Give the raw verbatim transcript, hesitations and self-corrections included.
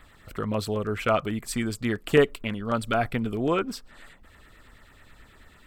after a muzzleloader shot, but you can see this deer kick, and he runs back into the woods.